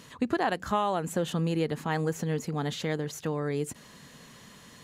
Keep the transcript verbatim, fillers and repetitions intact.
We put out a call on social media to find listeners who want to share their stories.